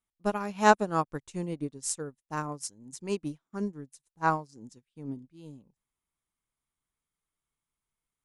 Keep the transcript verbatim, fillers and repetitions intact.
but I have an opportunity to serve thousands, maybe hundreds of thousands of human beings.